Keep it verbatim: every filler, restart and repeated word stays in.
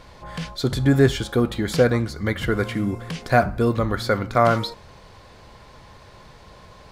So to do this, just go to your settings, make sure that you tap build number seven times.